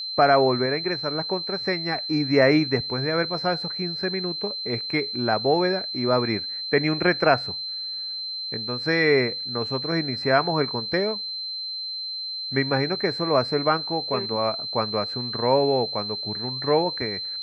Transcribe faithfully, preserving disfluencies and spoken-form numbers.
para volver a ingresar las contraseñas y de ahí, después de haber pasado esos quince minutos, es que la bóveda iba a abrir. Tenía un retraso. Entonces, nosotros iniciábamos el conteo. Me imagino que eso lo hace el banco cuando, ha- cuando hace un robo o cuando ocurre un robo, que